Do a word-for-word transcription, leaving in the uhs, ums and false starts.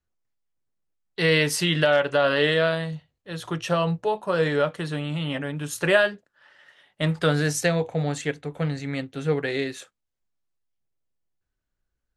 Eh, sí, la verdad he, he escuchado un poco debido a que soy ingeniero industrial, entonces tengo como cierto conocimiento sobre eso.